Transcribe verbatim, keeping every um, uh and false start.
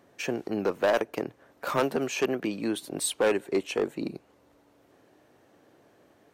In the Vatican, condoms shouldn't be used in spite of H I V.